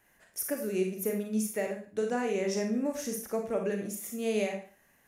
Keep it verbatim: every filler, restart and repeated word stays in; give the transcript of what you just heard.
wskazuje wiceminister. Dodaje, że mimo wszystko problem istnieje.